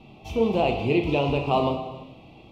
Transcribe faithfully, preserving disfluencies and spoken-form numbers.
Aslında geri planda kalmak